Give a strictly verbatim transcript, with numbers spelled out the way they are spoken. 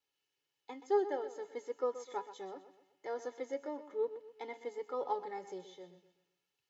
And so there was a physical structure, there was a physical group, and a physical organization.